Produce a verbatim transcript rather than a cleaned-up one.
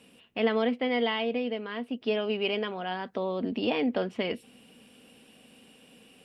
El amor está en el aire y demás, y quiero vivir enamorada todo el día, entonces